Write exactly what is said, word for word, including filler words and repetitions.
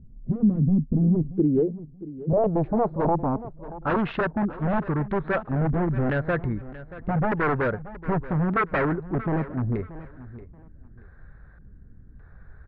हे माझी प्रिय स्त्रिये, या विष्णू स्वरूपात आयुष्यातील अनेक ऋतूचा अनुभव घेण्यासाठी तुझ्या बरोबर हे सहज पाऊल उचलत आहे.